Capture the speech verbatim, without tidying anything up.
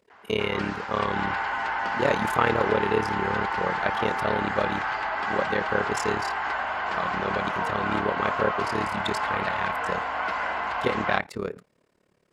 and um, yeah, you find out what it is in your own accord. I can't tell anybody what their purpose is. Um, nobody can tell me what my purpose is. You just kind of have to getting back to it.